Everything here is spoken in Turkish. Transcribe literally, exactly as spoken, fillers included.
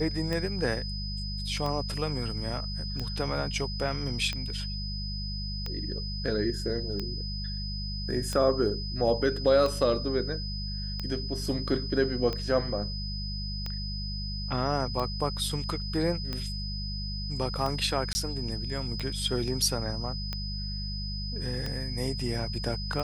dinledim de şu an hatırlamıyorum ya. Muhtemelen çok beğenmemişimdir. Eray'ı sevmedim de. Neyse abi. Muhabbet bayağı sardı beni. Gidip bu Sum kırk bire bir bakacağım ben. Aa, bak bak Sum kırk birin Hı. bak hangi şarkısını dinle biliyor musun? Gö- söyleyeyim sana hemen. Ee, neydi ya bir dakika.